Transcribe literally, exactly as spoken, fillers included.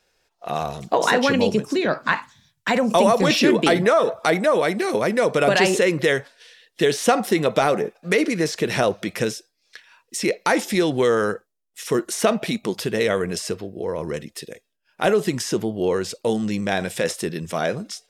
Um, oh, I want to make it clear. I, I don't think oh, I'm there with should you. Be. I know, I know, I know, I know. But, but I'm just I, saying there, there's something about it. Maybe this could help because, see, I feel we're, for some people today are in a civil war already today. I don't think civil wars only manifested in violence.